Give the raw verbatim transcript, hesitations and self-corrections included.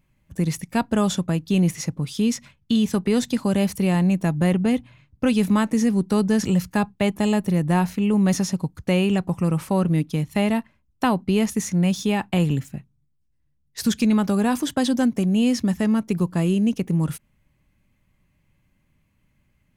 Χαρακτηριστικά πρόσωπα εκείνης της εποχής, η ηθοποιός και χορεύτρια Ανίτα Μπέρμπερ προγευμάτιζε βουτώντας λευκά πέταλα τριαντάφυλλου μέσα σε κοκτέιλ από χλωροφόρμιο και αιθέρα, τα οποία στη συνέχεια έγλυφε. Στους κινηματογράφους παίζονταν ταινίες με θέμα την κοκαίνη και τη μορφή.